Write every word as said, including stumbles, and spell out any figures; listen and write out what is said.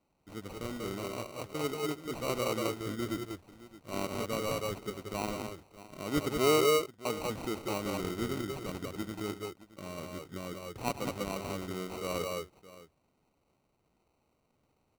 Is it